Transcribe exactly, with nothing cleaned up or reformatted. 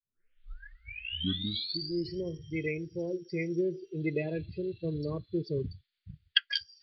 The distribution of the rainfall changes in the direction from north to south.